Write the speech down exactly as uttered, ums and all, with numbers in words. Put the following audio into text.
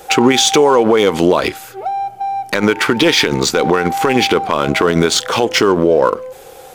to restore a way of life and the traditions that were infringed upon during this culture war.